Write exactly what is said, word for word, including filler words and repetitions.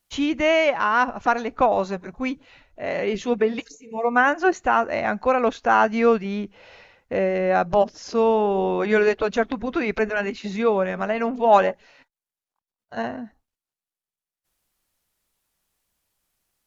decide a fare le cose, per cui eh, il suo bellissimo romanzo è, sta- è ancora allo stadio di eh, abbozzo. Io le ho detto a un certo punto devi prendere una decisione, ma lei non vuole. Eh,